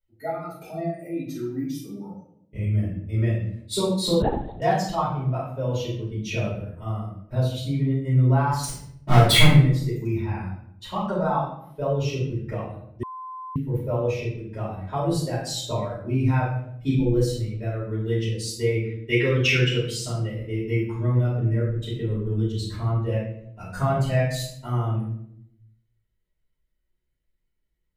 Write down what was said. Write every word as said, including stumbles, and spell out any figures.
God's plan A to reach the world. Amen. Amen. So, so that, that's talking about fellowship with each other. Um, Pastor Stephen, in, in the last uh, two minutes that we have, talk about fellowship with God. The for fellowship with God. How does that start? We have people listening that are religious. They they go to church every Sunday. They, they've grown up in their particular religious context. Uh, context. Um,